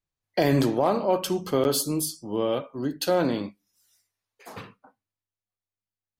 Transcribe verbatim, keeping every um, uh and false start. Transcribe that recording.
And one or two persons were returning.